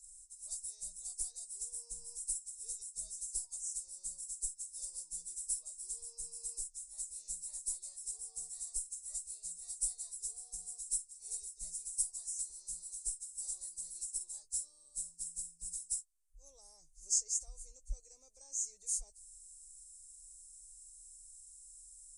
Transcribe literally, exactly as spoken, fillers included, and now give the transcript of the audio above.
Pra quem é trabalhador, ele traz informação, não é manipulador. Pra quem é trabalhadora, pra quem é trabalhador, ele traz informação, não é manipulador. Olá, você está ouvindo o programa Brasil de Fato.